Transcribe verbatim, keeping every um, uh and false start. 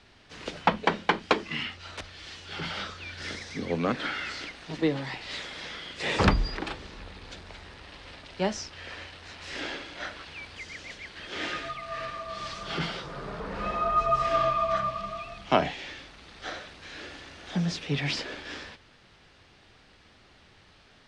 You holding up? I'll be all right. Yes? Hi. Hi, Miss Peters.